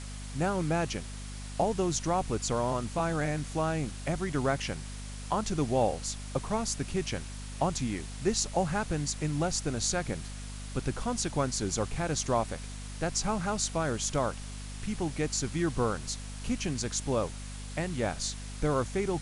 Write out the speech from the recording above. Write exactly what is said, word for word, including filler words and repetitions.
Now imagine, all those droplets are on fire and flying every direction, onto the walls, across the kitchen, onto you. This all happens in less than a second, but the consequences are catastrophic. That's how house fires start. People get severe burns, kitchens explode, and yes, there are fatal